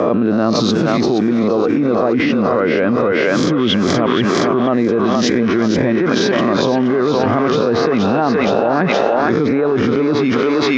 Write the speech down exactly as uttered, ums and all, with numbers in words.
I'm announcing the four million dollars innovation program for tourism recovery for money that had been spent during the pandemic. So on how much are they seeing? None. Why? Because the eligibility